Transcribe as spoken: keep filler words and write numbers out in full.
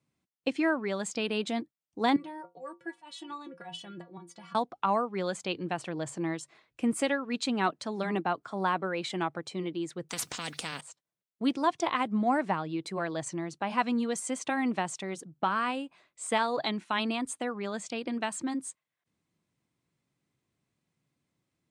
If you're a real estate agent, lender, or professional in Gresham that wants to help our real estate investor listeners, consider reaching out to learn about collaboration opportunities with this podcast. We'd love to add more value to our listeners by having you assist our investors buy, sell, and finance their real estate investments.